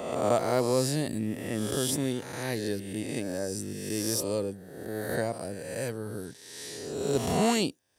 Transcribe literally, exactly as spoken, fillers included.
Uh, I wasn't, and, and personally, I just think that's the biggest load of crap I've ever heard. The point